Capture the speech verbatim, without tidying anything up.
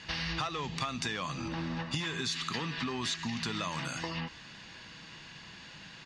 Hallo Pantheon, hier ist grundlos gute Laune.